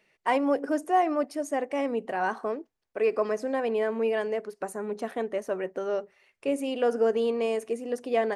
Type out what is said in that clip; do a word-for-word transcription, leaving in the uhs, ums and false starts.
Hay mu- justo hay mucho cerca de mi trabajo, porque como es una avenida muy grande, pues pasa mucha gente, sobre todo que si los godines, que si los que llevan